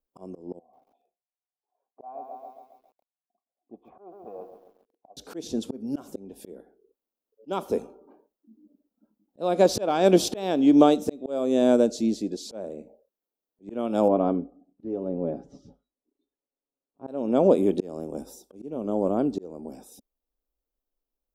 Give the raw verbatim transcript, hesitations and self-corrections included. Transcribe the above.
on the Lord. Guys, the truth is, as Christians, we have nothing to fear. Nothing. Like I said, I understand. You might think, well, yeah, that's easy to say. You don't know what I'm dealing with. I don't know what you're dealing with, but you don't know what I'm dealing with.